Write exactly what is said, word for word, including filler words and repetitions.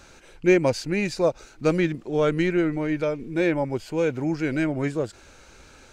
Nema smisla da mi ovaj, mirujemo i da nemamo svoje druženje, nemamo izlaz.